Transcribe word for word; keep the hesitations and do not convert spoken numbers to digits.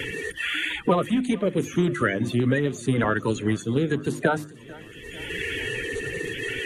Well, if you keep up with food trends, you may have seen articles recently that discussed